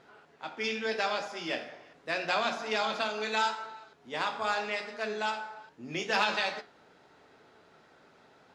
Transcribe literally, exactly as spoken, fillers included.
අපි ඉල්ලුවේ දවස් සීයයි. දැන් දවස් සීය අවසන් වෙලා යහපාලනය ඇති කළා නිදහස ඇති